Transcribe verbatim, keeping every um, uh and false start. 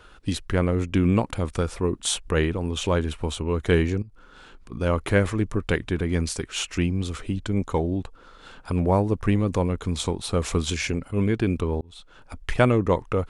These pianos do not have their throats sprayed on the slightest possible occasion, but they are carefully protected against extremes of heat and cold, and while the prima donna consults her physician only at intervals, a piano doctor